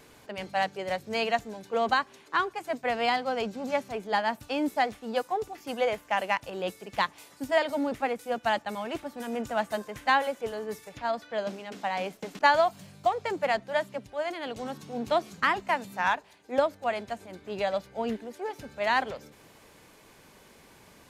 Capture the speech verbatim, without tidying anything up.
También para Piedras Negras, Monclova, aunque se prevé algo de lluvias aisladas en Saltillo con posible descarga eléctrica. Sucede algo muy parecido para Tamaulipas, un ambiente bastante estable, cielos despejados predominan para este estado, con temperaturas que pueden en algunos puntos alcanzar los cuarenta centígrados o inclusive superarlos.